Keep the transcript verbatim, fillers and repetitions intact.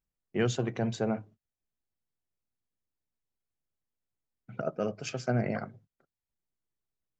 يوصل لكام سنة؟ لا تلتاشر سنة ايه يا عم؟